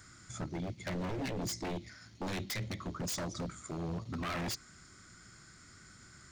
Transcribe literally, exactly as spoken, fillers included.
for the U K role. He was the lead technical consultant for the Murray